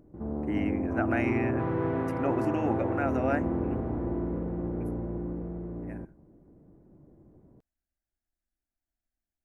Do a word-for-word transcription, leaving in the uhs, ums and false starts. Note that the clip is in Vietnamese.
Thì dạo này trình độ judo của cậu nào rồi?